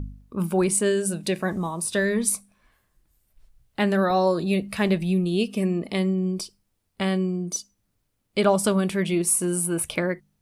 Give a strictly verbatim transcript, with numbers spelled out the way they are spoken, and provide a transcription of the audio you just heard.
voices of different monsters, and they're all u- kind of unique, and and and it also introduces this character